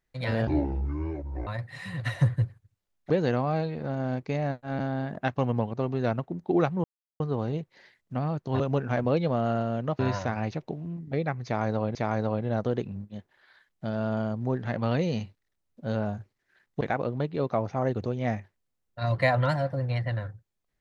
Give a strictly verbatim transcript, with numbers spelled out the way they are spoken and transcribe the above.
Nhà Ờ, rồi. biết rồi đó. ờ, cái ờ, iPhone mười một của tôi bây giờ nó cũng cũ lắm luôn luôn rồi ấy. Nó tôi mua điện thoại mới nhưng mà nó tôi À, xài chắc cũng mấy năm trời rồi trời rồi nên là tôi định ờ, mua điện thoại mới. Ờ, phải đáp ứng mấy cái yêu cầu sau đây của tôi nha. à, ok ông nói thử tôi nghe xem nào.